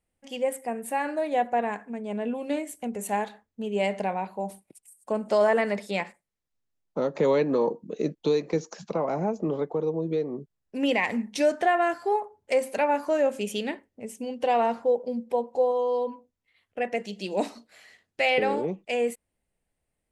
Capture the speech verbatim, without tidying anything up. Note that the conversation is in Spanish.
Aquí descansando ya para mañana lunes empezar mi día de trabajo con toda la energía. Ah, qué bueno. ¿Y tú en qué es que trabajas? No recuerdo muy bien. Mira, yo trabajo, es trabajo de oficina, es un trabajo un poco repetitivo, pero Sí. es